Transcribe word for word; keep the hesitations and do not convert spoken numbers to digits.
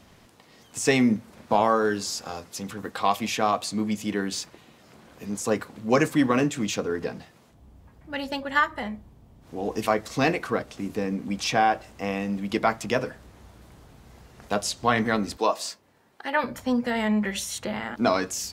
The same bars, uh, same favorite coffee shops, movie theaters. And it's like, what if we run into each other again? What do you think would happen? Well, if I plan it correctly, then we chat and we get back together. That's why I'm here on these bluffs. I don't think I understand. No, it's